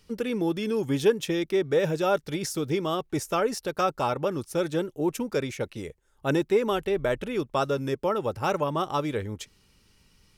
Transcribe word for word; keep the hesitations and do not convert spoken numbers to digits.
પ્રધાનમંત્રી મોદીનું વિઝન છે કે બે હજાર ત્રીસ સુધીમાં પિસ્તાળીસ ટકા કાર્બન ઉત્સર્જન ઓછું કરી શકીએ અને તે માટે બૅટરી ઉત્પાદનને પણ વધારવામાં આવી રહ્યું છે.